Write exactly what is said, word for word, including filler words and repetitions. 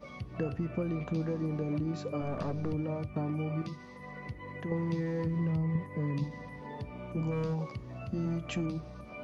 The people included in the list are Abdullah Tamugi, Dong Ye Nam, and Goh Yi Chu.